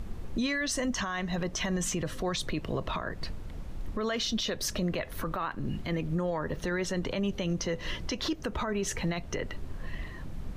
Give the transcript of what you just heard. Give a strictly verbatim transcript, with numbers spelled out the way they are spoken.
Years and time have a tendency to force people apart. Relationships can get forgotten and ignored if there isn't anything to, to keep the parties connected.